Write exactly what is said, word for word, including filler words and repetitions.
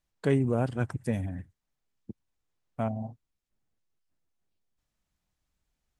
कई बार रखते हैं। हाँ।